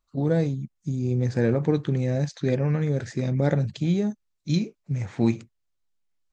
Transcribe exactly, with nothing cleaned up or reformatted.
pura y, y me salió la oportunidad de estudiar en una universidad en Barranquilla y me fui.